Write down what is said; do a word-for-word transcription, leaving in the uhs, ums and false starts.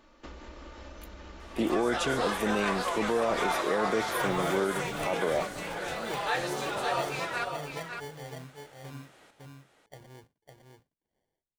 The origin of the name Tubara is Arabic from the word tabara.